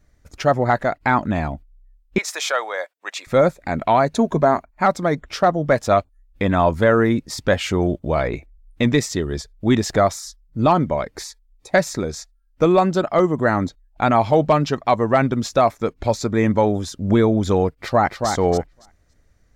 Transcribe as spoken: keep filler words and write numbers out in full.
The Travel Hacker out now. It's the show where Richie Firth and I talk about how to make travel better in our very special way. In this series, we discuss Lime bikes, Teslas, the London Overground, and a whole bunch of other random stuff that possibly involves wheels or tracks or...